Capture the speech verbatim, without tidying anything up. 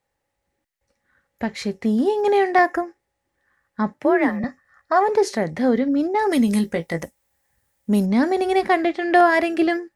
പക്ഷെ തീ എങ്ങനെ ഉണ്ടാക്കും? അപ്പോഴാണ് അവന്റെ ശ്രദ്ധ ഒരു മിന്നാമിനുങ്ങിൽ പെട്ടത്. മിന്നാമിനുങ്ങിനെ കണ്ടിട്ടുണ്ടോ ആരെങ്കിലും?